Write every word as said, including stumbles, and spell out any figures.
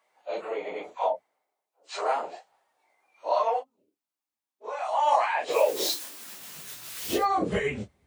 Agreed, Pop. Surround. Follow. Where are adults? Jumping!